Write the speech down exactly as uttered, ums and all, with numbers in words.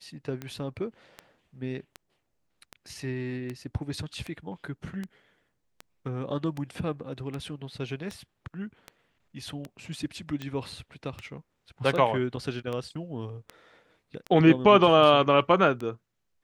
si tu as vu ça un peu, mais c'est c'est prouvé scientifiquement que plus euh, un homme ou une femme a de relations dans sa jeunesse, plus ils sont susceptibles au divorce plus tard, tu vois. C'est pour ça D'accord, ouais. que dans sa génération, euh, il y a On n'est énormément pas de dans divorces. la, dans la panade.